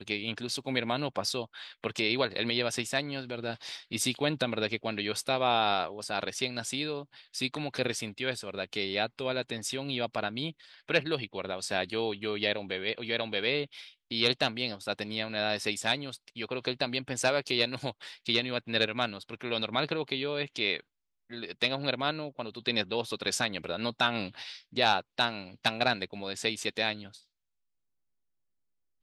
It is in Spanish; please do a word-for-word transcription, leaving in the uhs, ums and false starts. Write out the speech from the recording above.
Porque incluso con mi hermano pasó, porque igual, él me lleva seis años, ¿verdad? Y sí cuentan, ¿verdad? Que cuando yo estaba, o sea, recién nacido, sí como que resintió eso, ¿verdad? Que ya toda la atención iba para mí, pero es lógico, ¿verdad? O sea, yo, yo ya era un bebé, o yo era un bebé, y él también, o sea, tenía una edad de seis años. Yo creo que él también pensaba que ya no, que ya no iba a tener hermanos, porque lo normal creo que yo es que le- tengas un hermano cuando tú tienes dos o tres años, ¿verdad? No tan, ya tan, tan grande como de seis, siete años.